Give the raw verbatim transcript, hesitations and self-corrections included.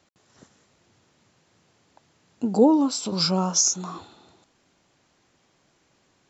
голос ужасно